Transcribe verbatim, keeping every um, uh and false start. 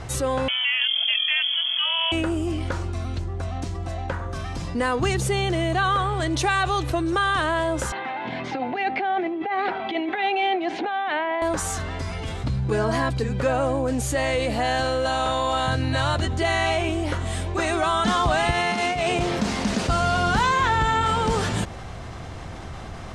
So now we've seen it all and traveled for miles, so we're coming back and bringing you smiles. We'll have to go and say hello another day. We're on our way.